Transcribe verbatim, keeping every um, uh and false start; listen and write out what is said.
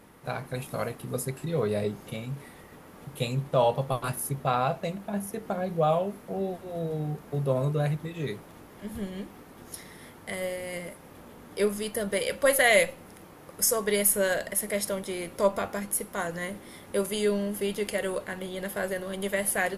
tá? Aquela história que você criou. E aí quem, quem topa participar tem que participar igual o, o, o dono do R P G. Uhum. É, eu vi também... Pois é, sobre essa, essa questão de topar participar, né? Eu vi um vídeo que era a menina fazendo o aniversário